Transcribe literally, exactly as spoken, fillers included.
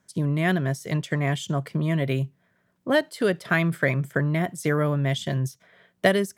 unanimous international community led to a timeframe for net zero emissions that is